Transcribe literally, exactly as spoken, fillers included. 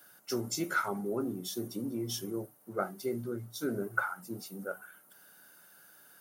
主机卡模拟是仅仅使用软件对智能卡进行的